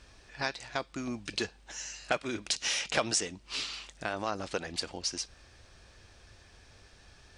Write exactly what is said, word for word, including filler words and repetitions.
How, Haboobed, Haboobed comes in. Um, I love the names of horses.